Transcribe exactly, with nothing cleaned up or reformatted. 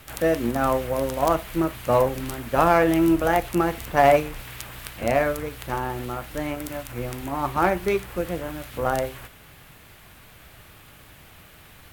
Said no, I lost my soul, my darling black must pay. Every time I think of him, my heart beats quicker than a flame.